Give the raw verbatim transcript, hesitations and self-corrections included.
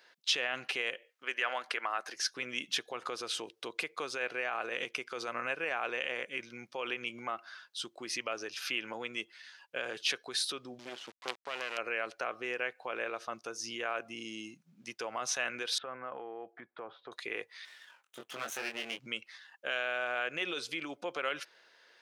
c'è anche, vediamo anche Matrix, quindi c'è qualcosa sotto. Che cosa è reale e che cosa non è reale è un po' l'enigma su cui si basa il film, quindi eh, c'è questo dubbio su qual è la realtà vera e qual è la fantasia di, di Thomas Anderson, o piuttosto che tutta una serie di enigmi. Eh, nello sviluppo però il